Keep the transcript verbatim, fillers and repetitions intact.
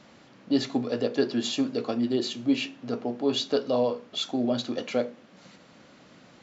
this could be adapted to suit the candidates which the proposed third law school wants to attract